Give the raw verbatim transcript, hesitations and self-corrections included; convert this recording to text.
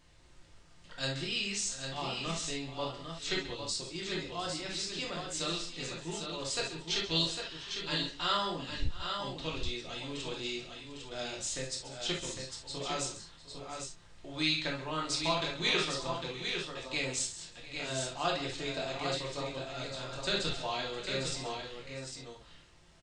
And these are nothing but triples. So even the R D F schema itself is a group or a set of triples, and owl ontologies are usually uh, sets of triples. So as so as we can run Spark and Wheel, for example, against uh, R D F data, against, for example, a, a turtle file, or against, you know, against, you know,